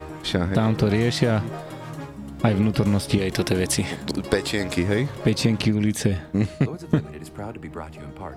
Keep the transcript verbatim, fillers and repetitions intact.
Tam to riešia. Aj vnútornosti, aj toto veci. Pečienky, hej? Pečienky ulice.